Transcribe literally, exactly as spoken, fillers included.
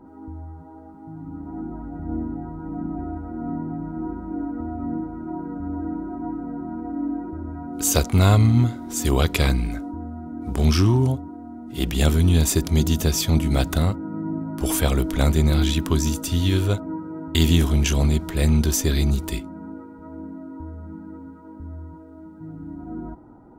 Satnam, c'est Wakan. Bonjour et bienvenue à cette méditation du matin pour faire le plein d'énergie positive et vivre une journée pleine de sérénité.